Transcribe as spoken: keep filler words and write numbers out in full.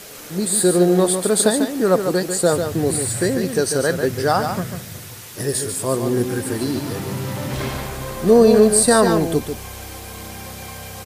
Vissero il nostro esempio, la purezza atmosferica sarebbe già le sue formule preferite. Noi non siamo un